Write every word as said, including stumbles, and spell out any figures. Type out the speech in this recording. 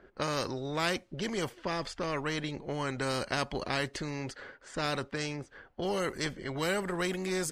uh, like, give me a five-star rating on the Apple iTunes side of things, or if wherever the rating is,